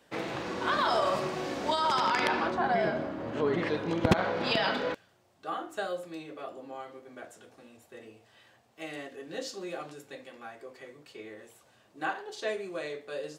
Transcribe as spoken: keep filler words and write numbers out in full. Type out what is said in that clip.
Oh, well, are y'all gonna try to... Oh, he just moved out? Yeah. Dawn tells me about Lamar moving back to the Queen City. And initially, I'm just thinking like, okay, who cares? Not in a shady way, but it's